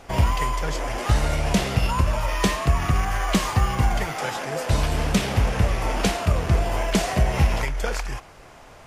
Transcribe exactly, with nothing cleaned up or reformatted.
You can't touch me. You can't touch this. You can't touch this.